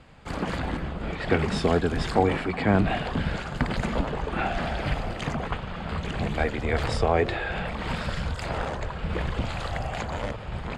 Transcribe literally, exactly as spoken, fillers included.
Let's go inside of this boy if we can. Or maybe the other side.